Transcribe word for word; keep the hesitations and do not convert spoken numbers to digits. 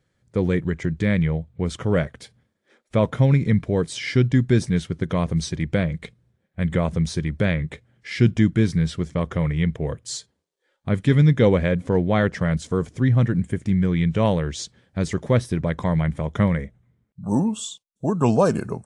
The late Richard Daniel was correct. Falcone Imports should do business with the Gotham City Bank, and Gotham City Bank should do business with Falcone Imports. I've given the go-ahead for a wire transfer of three hundred fifty million dollars, as requested by Carmine Falcone. Bruce, we're delighted, of